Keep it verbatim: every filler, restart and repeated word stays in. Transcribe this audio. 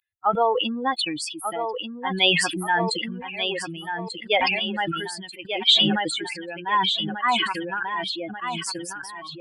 Although in letters he said, I may have none to compare with me, yet in my personification of the Supreme Image, I have not as yet been so satisfied.